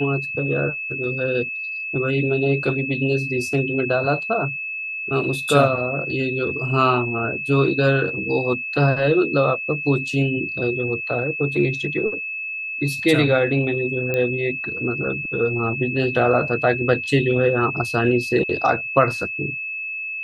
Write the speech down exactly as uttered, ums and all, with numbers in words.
आजकल यार जो है, वही मैंने कभी बिजनेस रिसेंट में डाला था। अ, उसका अच्छा। ये जो, हाँ हाँ, जो इधर वो होता है, मतलब आपका कोचिंग जो होता है, कोचिंग इंस्टीट्यूट, इसके अच्छा। रिगार्डिंग मैंने जो है अभी एक मतलब अ, हाँ बिजनेस डाला था, ताकि बच्चे जो है यहाँ आसानी से आगे पढ़ सकें।